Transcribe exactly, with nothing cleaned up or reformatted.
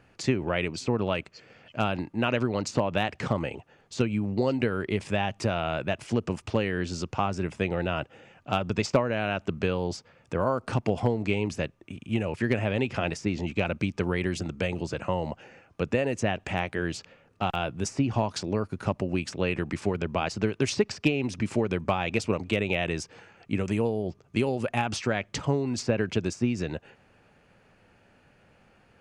too, right? It was sort of like uh, not everyone saw that coming. So you wonder if that uh, that flip of players is a positive thing or not. Uh, but they started out at the Bills. There are a couple home games that, you know, if you're going to have any kind of season, you got to beat the Raiders and the Bengals at home. But then it's at Packers. Uh, the Seahawks lurk a couple weeks later before their bye. So they're, they're six games before their bye. I guess what I'm getting at is, you know, the old the old abstract tone setter to the season.